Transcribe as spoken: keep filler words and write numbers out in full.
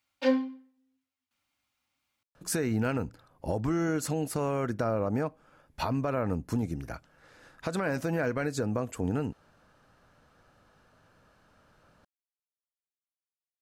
학생의 인하는 어불성설이다라며 반발하는 분위기입니다. 하지만 앤서니 알바니지 연방 총리는